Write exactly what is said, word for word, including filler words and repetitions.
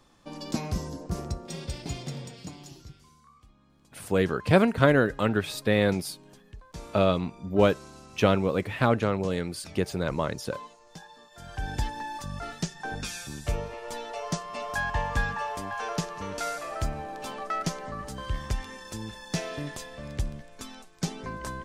Flavor. Kevin Kiner understands um, what John like how John Williams gets in that mindset.